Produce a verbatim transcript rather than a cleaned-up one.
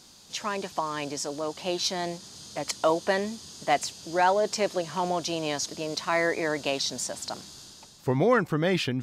Trying to find is a location that's open, that's relatively homogeneous with the entire irrigation system. For more information,